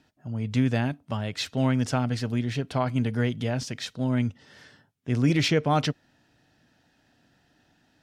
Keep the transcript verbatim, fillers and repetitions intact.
And we do that by exploring the topics of leadership, talking to great guests, exploring the leadership entrepreneur.